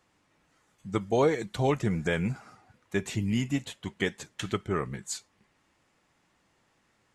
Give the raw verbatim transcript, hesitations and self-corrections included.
The boy told him then that he needed to get to the pyramids.